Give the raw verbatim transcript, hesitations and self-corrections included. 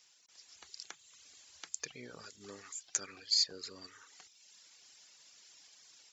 три в одном второй сезон.